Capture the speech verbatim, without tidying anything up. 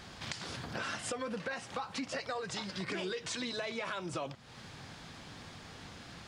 Some of the best battery technology you can Mate. literally lay your hands on.